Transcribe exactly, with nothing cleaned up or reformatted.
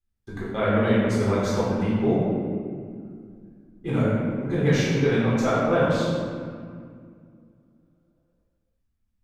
to, uh, you know, to like stop the deep ball, you know, we're going to get we're going to knocked out of the playoffs.